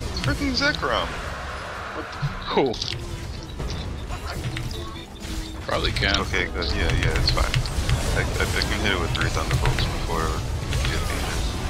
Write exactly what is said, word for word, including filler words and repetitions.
Freaking Zekrom! What the cool. Probably can. Okay, good. Yeah, yeah, it's fine. I, I, I can hit it with three Thunderbolts before it gets dangerous.